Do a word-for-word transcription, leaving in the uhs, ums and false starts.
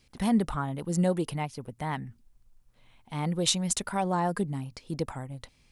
Depend upon it, it was nobody connected with them. And wishing Mister Carlyle good night, he departed.